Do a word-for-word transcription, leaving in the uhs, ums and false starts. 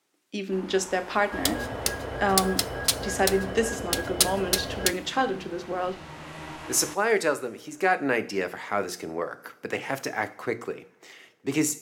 even just their partner, um, decided this is not a good moment to bring a child into this world. The supplier tells them he's got an idea for how this can work, but they have to act quickly. Because